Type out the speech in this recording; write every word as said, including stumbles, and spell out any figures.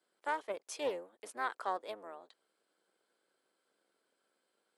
Prophet two is not called Emerald.